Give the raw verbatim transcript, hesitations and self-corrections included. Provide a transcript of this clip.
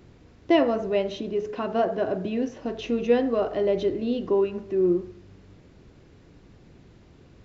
that was when she discovered the abuse her children were allegedly going through